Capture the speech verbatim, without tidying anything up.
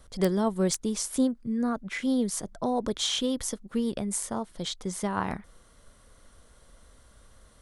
To the lovers, they seemed not dreams at all, but shapes of greed and selfish desire.